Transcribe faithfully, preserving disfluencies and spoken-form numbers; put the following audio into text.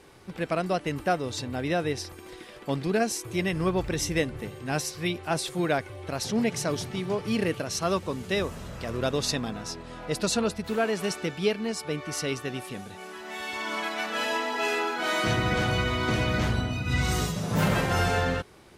preparando atentados en Navidades. Honduras tiene nuevo presidente, Nasri Asfurak, tras un exhaustivo y retrasado conteo que ha durado semanas. Estos son los titulares de este viernes veintiséis de diciembre.